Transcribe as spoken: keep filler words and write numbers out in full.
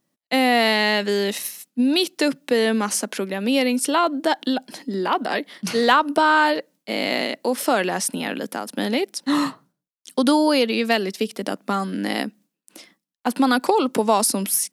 Eh, vi är f- mitt uppe i en massa programmeringsladdar, la- laddar, labbar eh, och föreläsningar och lite allt möjligt. Och då är det ju väldigt viktigt att man, eh, att man har koll på vad som